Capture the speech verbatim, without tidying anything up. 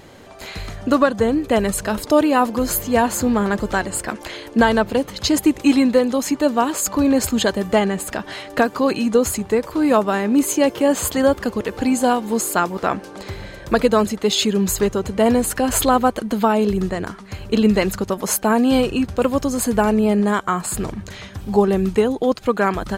Добар ден, денеска, втори август, јас сум Ана Котареска. Најнапред, честит Илинден до сите вас кои не слушате денеска, како и до сите кои оваа емисија ќе следат како реприза во сабота. Македонците ширум светот денеска слават два Илиндена. Илинденското востание и првото заседание на АСНО. Голем дел од програмата